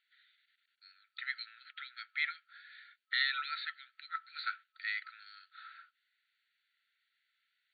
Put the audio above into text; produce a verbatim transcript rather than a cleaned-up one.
un típico monstruo, un vampiro, él lo hace con pocas cosas, eh, como